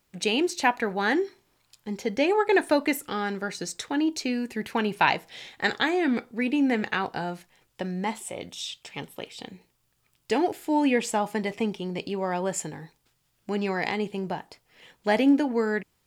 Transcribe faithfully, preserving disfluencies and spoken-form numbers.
James chapter one. And today we're going to focus on verses twenty-two through twenty-five. And I am reading them out of the Message translation. Don't fool yourself into thinking that you are a listener when you are anything but, letting the word